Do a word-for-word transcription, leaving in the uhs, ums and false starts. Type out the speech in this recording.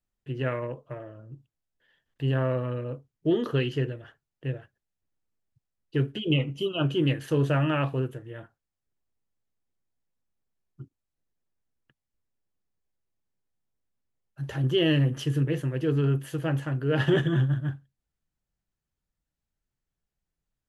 比较呃比较温和一些的嘛，对吧？就避免尽量避免受伤啊，或者怎么样。团建其实没什么，就是吃饭唱歌。